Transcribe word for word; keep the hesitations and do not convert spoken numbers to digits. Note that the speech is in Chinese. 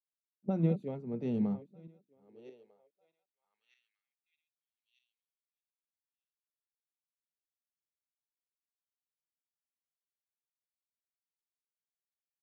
那你有喜欢什么电影吗？